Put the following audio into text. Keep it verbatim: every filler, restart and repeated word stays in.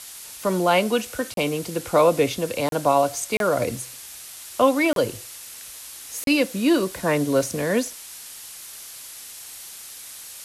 from language pertaining to the prohibition of anabolic steroids. Oh, really? See if you, kind listeners,